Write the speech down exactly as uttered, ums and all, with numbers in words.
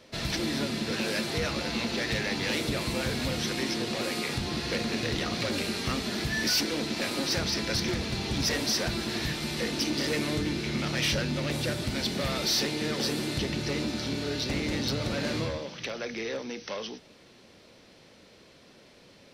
Tous les hommes qui connaissent la Terre n'ont qu'à aller à l'Amérique et en moi, vous savez, je ne fais pas la guerre. Il y a un paquet. Hein. Sinon, la conserve, c'est parce qu'ils aiment ça. Disait mon Luc, maréchal d'Henri quatre, n'est-ce pas? Seigneurs et vous, capitaines, qui meusez les hommes à la mort, car la guerre n'est pas au